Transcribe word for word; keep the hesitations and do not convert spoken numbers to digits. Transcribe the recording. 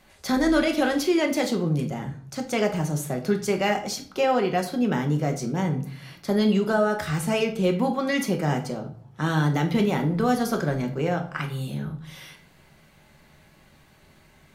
저는 올해 결혼 칠 년차 주부입니다. 첫째가 다섯 살, 둘째가 십 개월이라 손이 많이 가지만 저는 육아와 가사일 대부분을 제가 하죠. 아, 남편이 안 도와줘서 그러냐고요? 아니에요.